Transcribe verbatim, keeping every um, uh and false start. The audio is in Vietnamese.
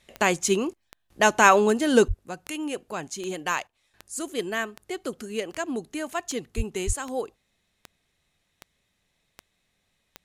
tài chính, đào tạo nguồn nhân lực và kinh nghiệm quản trị hiện đại, giúp Việt Nam tiếp tục thực hiện các mục tiêu phát triển kinh tế xã hội,